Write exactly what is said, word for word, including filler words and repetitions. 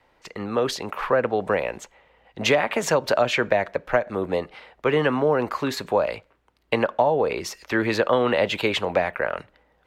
and most incredible brands. Jack has helped to usher back the prep movement, but in a more inclusive way, and always through his own educational background.